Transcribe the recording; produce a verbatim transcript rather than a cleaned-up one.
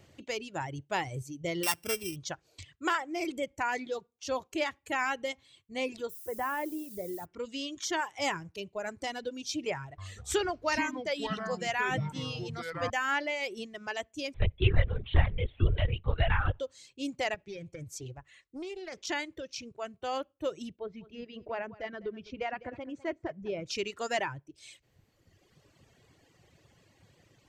per i vari paesi della provincia. Ma nel dettaglio ciò che accade negli ospedali della provincia e anche in quarantena domiciliare. Sono quaranta i ricoverati in ospedale in malattie infettive, non c'è nessun ricoverato in terapia intensiva. millecentocinquantotto i positivi in quarantena domiciliare a Caltanissetta, dieci ricoverati.